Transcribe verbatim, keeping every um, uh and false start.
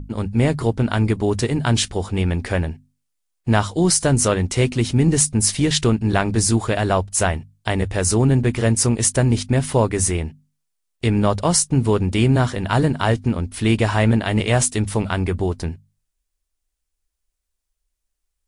und mehr Gruppenangebote in Anspruch nehmen können. Nach Ostern sollen täglich mindestens vier Stunden lang Besuche erlaubt sein, eine Personenbegrenzung ist dann nicht mehr vorgesehen. Im Nordosten wurden demnach in allen Alten- und Pflegeheimen eine Erstimpfung angeboten.